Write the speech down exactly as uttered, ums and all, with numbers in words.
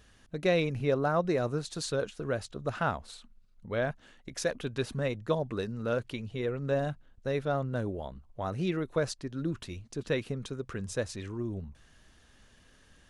Again he allowed the others to search the rest of the house, where, except a dismayed goblin lurking here and there, they found no one, while he requested Looty to take him to the princess's room.